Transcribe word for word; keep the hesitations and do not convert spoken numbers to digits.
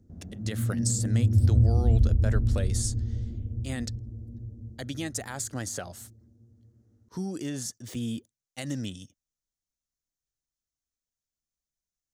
a difference, to make the world a better place. And I began to ask myself, who is the enemy